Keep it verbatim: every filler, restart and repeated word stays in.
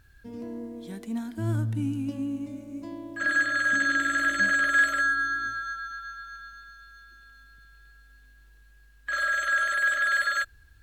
Για την αγάπη.